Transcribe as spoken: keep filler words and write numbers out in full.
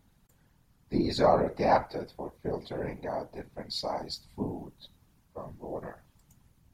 These are adapted for filtering out different sized food from water.